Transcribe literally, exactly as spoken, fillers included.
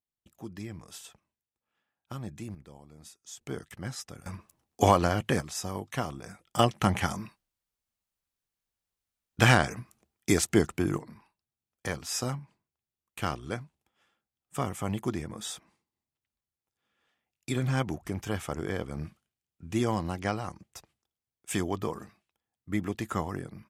Nikodemus. Han är Dimdalens spökmästare och har lärt Elsa och Kalle allt han kan. Det här är Spökbyrån. Elsa, Kalle, farfar Nikodemus. I den här boken träffar du även Diana Galant, Fjodor, bibliotekarien,